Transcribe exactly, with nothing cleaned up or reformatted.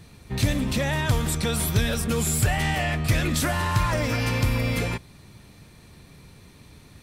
Can count, cause there's no second try.